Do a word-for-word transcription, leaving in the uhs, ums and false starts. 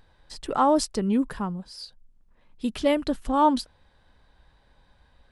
to oust the newcomers. He claimed the farms